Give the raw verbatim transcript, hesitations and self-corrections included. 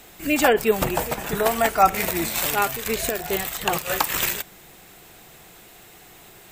नहीं चढ़ती होंगी किलो में? काफी पीस काफी पीस चढ़ते हैं। अच्छा